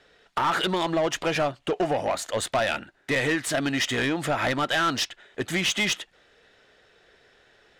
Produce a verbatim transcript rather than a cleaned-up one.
Ach, immer am Lautsprecher der Oberhorst aus Bayern. Der hält sein Ministerium für Heimat ernst. Et wichtigt,